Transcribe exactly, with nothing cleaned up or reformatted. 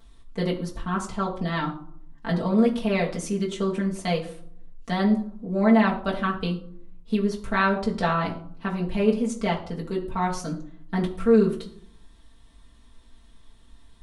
that it was past help now, and only cared to see the children safe. Then, worn out but happy, he was proud to die, having paid his debt to the good parson, and proved